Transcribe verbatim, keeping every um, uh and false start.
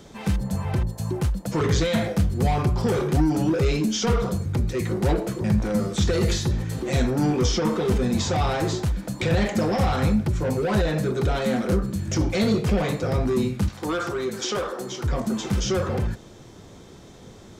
For example, one could rule a circle. You can take a rope and uh, stakes and rule a circle of any size, connect a line from one end of the diameter to any point on the periphery of the circle, the circumference of the circle.